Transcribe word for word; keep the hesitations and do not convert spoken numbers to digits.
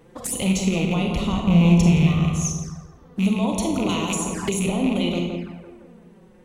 into a white hot molten mass. The molten glass is then ladled